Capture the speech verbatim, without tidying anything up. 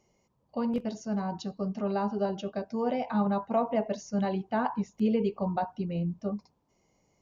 Ogni personaggio controllato dal giocatore ha una propria personalità e stile di combattimento.